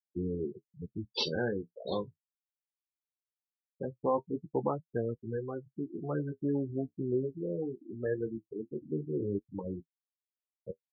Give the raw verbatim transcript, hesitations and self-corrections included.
do Cristã e tal. O pessoal criticou bastante, né? Mas, mas aqui o Hulk mesmo, é o Mega de sempre, ele desenhou, mas